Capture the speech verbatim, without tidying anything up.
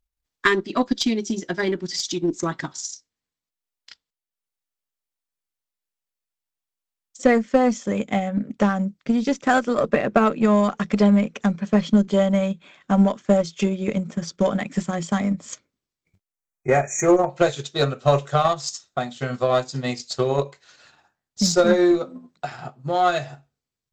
and the opportunities available to students like us. So firstly, um, Dan, could you just tell us a little bit about your academic and professional journey and what first drew you into sport and exercise science? Yeah, sure. Pleasure to be on the podcast. Thanks for inviting me to talk. Mm-hmm. So my